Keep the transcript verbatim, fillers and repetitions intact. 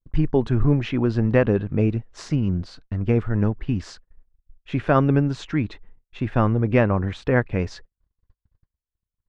People to whom she was indebted made scenes and gave her no peace. She found them in the street. She found them again on her staircase.